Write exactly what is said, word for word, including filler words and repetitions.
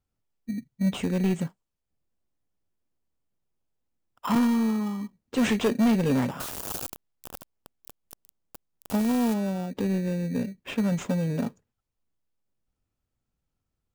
嗯，你举个例子。哦，就是这那个里面的。哦，对对对对对，是很出名的。